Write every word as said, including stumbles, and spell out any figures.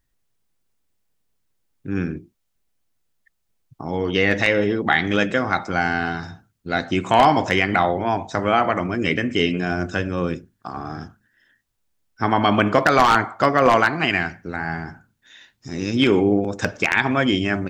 Ừ. Ồ, vậy là theo các bạn lên kế hoạch là là chịu khó một thời gian đầu đúng không? Sau đó bắt đầu mới nghĩ đến chuyện ờ, thuê người. Ờ. Không mà mà mình có cái lo có cái lo lắng này nè là ví dụ thịt chả không có gì nha,